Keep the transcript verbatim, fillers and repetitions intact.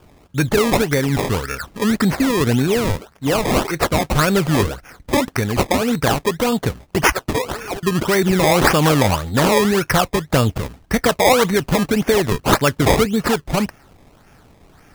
The days are getting shorter, and you can feel it in the air. Yep, it's that time of year. Pumpkin is finally back at Dunkin'. It's been craving all summer long, now in your cup at Dunkin'. Pick up all of your pumpkin favorites, like the signature pumpkin